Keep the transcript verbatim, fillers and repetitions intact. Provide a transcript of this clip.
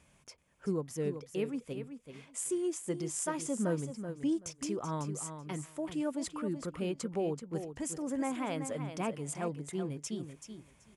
who observed everything, seized the decisive moment, beat to arms, and forty of his crew prepared to board with pistols in their hands and daggers held between their teeth.